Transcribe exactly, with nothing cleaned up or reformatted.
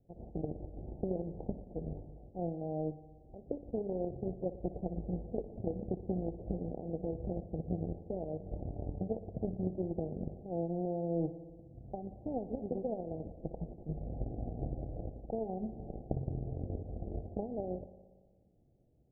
actually being questioned. Uh, and this always has just become conflicted between the king and the very person whom he served. What should you do then? Oh no. I'm sure let the girl answer the question. Go on. My lord.